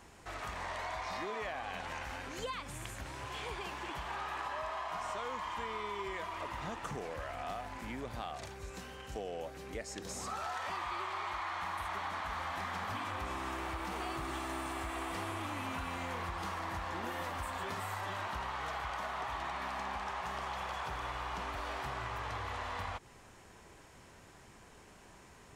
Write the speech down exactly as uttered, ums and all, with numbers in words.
Julianne. Yes! Sophie Pecora, you have four yeses.